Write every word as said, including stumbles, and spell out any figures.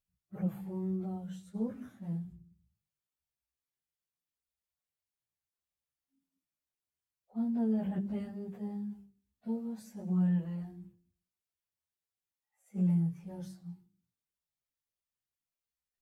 profundo surge cuando de repente todo se vuelve silencioso.